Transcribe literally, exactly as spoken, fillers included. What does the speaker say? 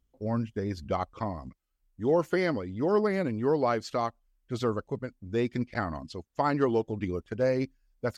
orange days dot com. Your family, your land, and your livestock deserve equipment they can count on. So find your local dealer today. That's